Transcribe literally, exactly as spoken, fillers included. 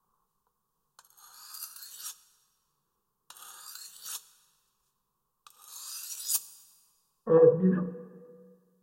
Evet, bizim